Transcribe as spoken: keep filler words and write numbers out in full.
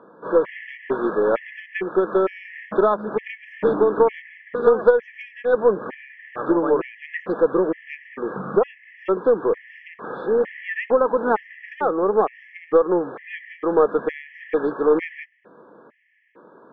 ideea că traficul în control sunt fel nebun. Drumul, că drogul da, se întâmplă. Și pula cu tine, da, normal, doar nu drum atât de vehicul.